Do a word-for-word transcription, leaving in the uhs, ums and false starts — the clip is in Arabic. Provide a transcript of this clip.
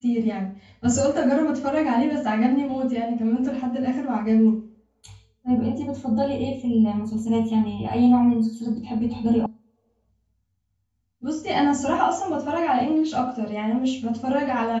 كتير يعني، بس قلت اجرب اتفرج عليه، بس عجبني موت يعني، كملته لحد الاخر وعجبني. طيب انتي بتفضلي ايه في المسلسلات؟ يعني اي نوع من المسلسلات بتحبي تحضري؟ بصي انا الصراحه اصلا بتفرج على انجليش اكتر، يعني مش بتفرج على